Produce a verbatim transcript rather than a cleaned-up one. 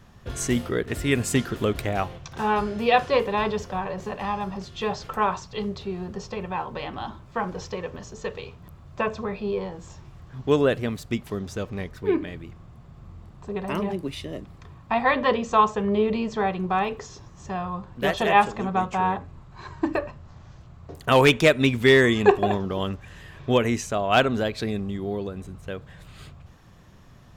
Secret? Is he in a secret locale? Um, the update that I just got is that Adam has just crossed into the state of Alabama from the state of Mississippi. That's where he is. We'll let him speak for himself next week, maybe. That's a good idea. I don't think we should. I heard that he saw some nudies riding bikes, so you should ask him about true. that. Oh, he kept me very informed on what he saw. Adam's actually in New Orleans, and so